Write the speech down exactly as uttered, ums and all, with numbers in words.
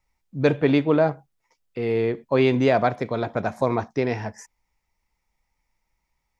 ver películas. Eh, hoy en día, aparte con las plataformas, tienes acceso